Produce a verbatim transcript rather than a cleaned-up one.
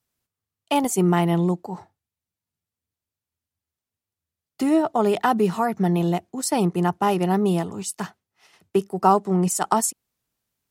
Ensimmäinen luku. Työ oli Abby Hartmanille useimpina päivinä mieluista. Pikkukaupungissa asioita